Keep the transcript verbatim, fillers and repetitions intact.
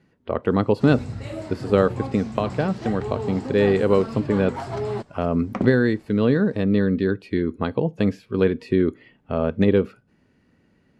Doctor Michael Smith. This is our fifteenth podcast, and we're talking today about something that's um, very familiar and near and dear to Michael, things related to uh, native